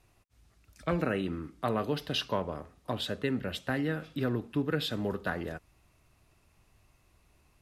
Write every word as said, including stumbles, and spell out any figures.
El raïm, a l'agost es cova, al setembre es talla i a l'octubre s'amortalla.